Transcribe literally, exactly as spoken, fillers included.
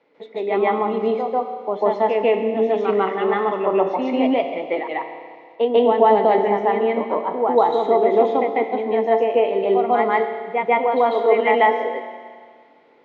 que ya hemos visto, cosas que nos imaginamos por lo posible, etcétera. En cuanto al pensamiento, actúa sobre los objetos, mientras que el formal ya actúa sobre las